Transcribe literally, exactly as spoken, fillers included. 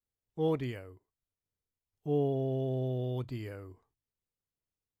audio, audio.